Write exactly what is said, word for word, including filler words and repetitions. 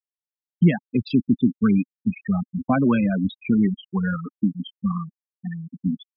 Yeah, it's just it's a great construction. By the way, I was curious where he was from, and he's